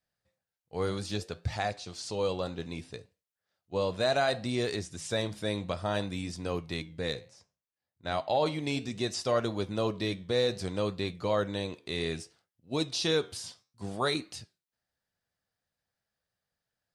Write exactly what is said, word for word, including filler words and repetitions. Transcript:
or it was just a patch of soil underneath it. Well, that idea is the same thing behind these no-dig beds. Now, all you need to get started with no-dig beds or no-dig gardening is wood chips, great